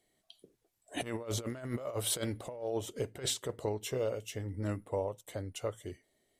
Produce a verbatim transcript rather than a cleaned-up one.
He was a member of Saint Paul's Episcopal Church in Newport, Kentucky.